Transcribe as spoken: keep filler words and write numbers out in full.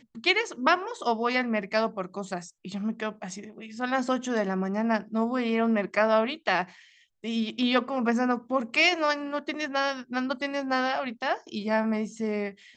¿Quieres vamos o voy al mercado por cosas? Y yo me quedo así de, güey, son las ocho de la mañana, no voy a ir a un mercado ahorita. Y y yo como pensando, ¿por qué? ¿No no tienes nada no tienes nada ahorita? Y ya me dice